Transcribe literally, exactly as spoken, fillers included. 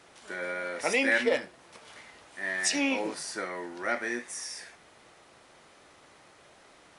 the stem, and also rabbits.